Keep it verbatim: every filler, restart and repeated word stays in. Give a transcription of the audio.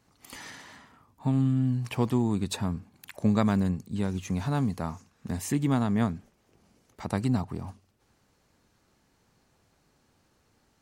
음, 저도 이게 참 공감하는 이야기 중에 하나입니다. 그냥 쓰기만 하면 바닥이 나고요.